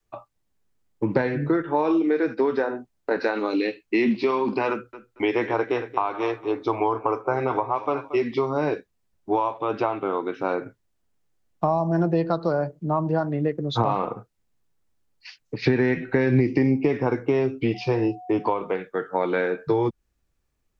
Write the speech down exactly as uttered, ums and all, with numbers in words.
Banquet hall मेरे दो जान पहचान वाले हैं। एक जो उधर मेरे घर के आगे एक जो मोड़ पड़ता है ना वहां पर एक जो है, वो आप जान रहे होगे शायद। हाँ मैंने देखा तो है, नाम ध्यान नहीं लेकिन उसका। हाँ, फिर एक नितिन के घर के पीछे ही एक और बैंक्वेट हॉल है, तो